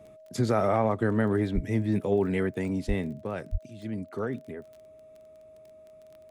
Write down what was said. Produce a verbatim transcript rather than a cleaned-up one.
since I, all I can remember, he's he's been old and everything he's in, but he's been great there.